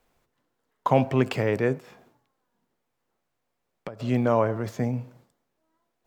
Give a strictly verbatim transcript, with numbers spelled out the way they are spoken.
complicated, but you know everything.